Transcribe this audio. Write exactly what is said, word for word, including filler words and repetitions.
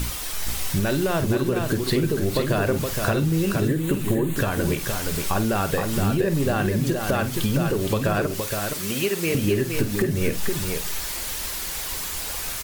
நல்லார் ஒருவருக்கு செய்த உபகாரம் கல்மேல் அழுத்து போல் காணுமே காணுமே அல்லாத நீரமிலா நெஞ்சத்தார் கீந்த உபகாரம் நீர்மேல் எழுத்துக்கு நேர்க்கு நேர்.